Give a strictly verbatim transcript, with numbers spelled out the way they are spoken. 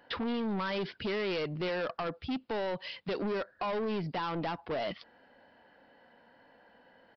tween life period, there are people that we're always bound up with.